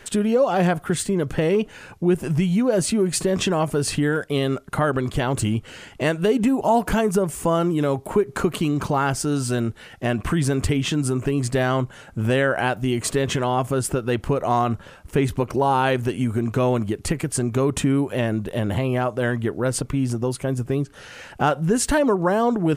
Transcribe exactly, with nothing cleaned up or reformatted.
Studio, I have Christina Pei with the U S U Extension Office here in Carbon County, and they do all kinds of fun, you know, quick cooking classes and, and presentations and things down there at the Extension Office that they put on Facebook Live that you can go and get tickets and go to and, and hang out there and get recipes and those kinds of things. Uh, this time around with